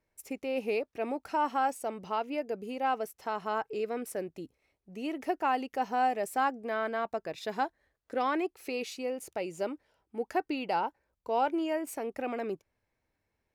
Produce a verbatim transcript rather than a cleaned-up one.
स्थितेः प्रमुखाः सम्भाव्यगभीरावस्थाः एवं सन्ति दीर्घकालिकः रसाज्ञानापकर्षः, क्रानिक् फेशियल् स्पैज़म्, मुखपीडा, कोर्नियल् सङ्क्रमणमिति।